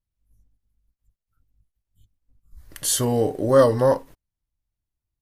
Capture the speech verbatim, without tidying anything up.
So, well, not